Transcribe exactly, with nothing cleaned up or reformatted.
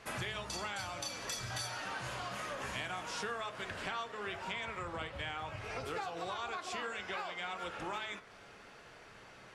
Dale Brown. And I'm sure up in Calgary, Canada right now, there's a lot of cheering going on with Brian.